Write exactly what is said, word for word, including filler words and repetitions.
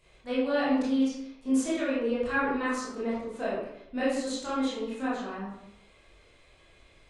They were indeed, considering the apparent mass of the metal folk, most astonishingly fragile.